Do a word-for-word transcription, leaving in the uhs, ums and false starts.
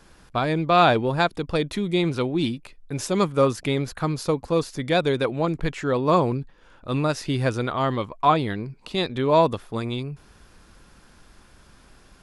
By and by, we'll have to play two games a week, and some of those games come so close together that one pitcher alone, unless he has an arm of iron, can't do all the flinging.